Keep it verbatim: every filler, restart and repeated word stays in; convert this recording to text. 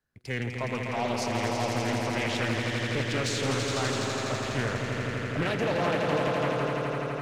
Dictating public policy or offering information, it just sort of kind of appeared. I mean, I did a lot of